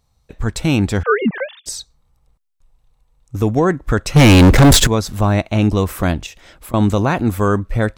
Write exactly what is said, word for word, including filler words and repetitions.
that pertain to her. The word pertain comes to us via Anglo-French, from the Latin verb per